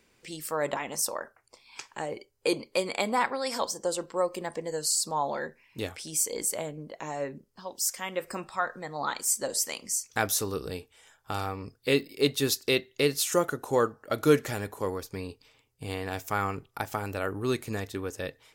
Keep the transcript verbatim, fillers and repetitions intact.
for a dinosaur. Uh, and, and, and that really helps that those are broken up into those smaller yeah. pieces and uh, helps kind of compartmentalize those things. Absolutely. Um, it, it just, it, it struck a chord, a good kind of chord with me. And I found, I found that I really connected with it.